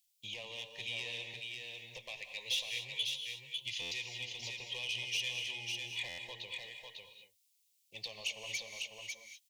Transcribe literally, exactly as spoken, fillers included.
E ela queria, queria tapar aquelas estrelas e fazer um, uma tatuagem em género Harry Potter. Harry Potter. Então nós falamos, nós falamos